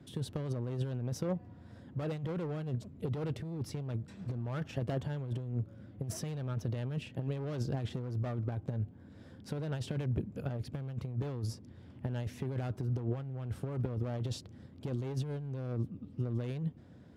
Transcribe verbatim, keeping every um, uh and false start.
two spells, a laser and the missile. But in Dota one and Dota two, it seemed like the March at that time was doing insane amounts of damage, and it was actually it was bugged back then. So then I started uh, experimenting builds, and I figured out the, the one one four build where I just get laser in the, the lane,